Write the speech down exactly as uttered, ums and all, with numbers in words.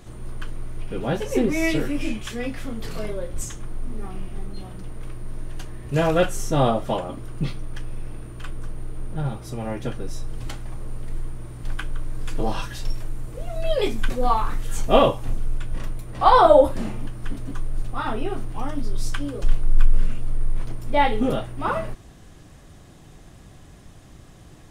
Wait, why does it say weird search? If you could drink from toilets. No, no, that's uh, Fallout. Oh, someone already took this. It's blocked. What do you mean it's blocked? Oh! Oh! Wow, you have arms of steel. Daddy, huh. Mom?